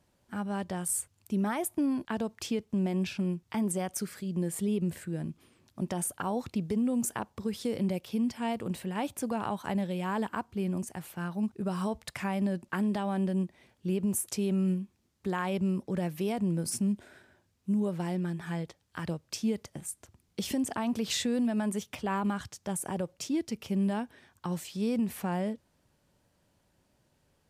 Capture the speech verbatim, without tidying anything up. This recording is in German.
aber dass die meisten adoptierten Menschen ein sehr zufriedenes Leben führen und dass auch die Bindungsabbrüche in der Kindheit und vielleicht sogar auch eine reale Ablehnungserfahrung überhaupt keine andauernden Lebensthemen bleiben oder werden müssen, nur weil man halt adoptiert ist. Ich finde es eigentlich schön, wenn man sich klar macht, dass adoptierte Kinder auf jeden Fall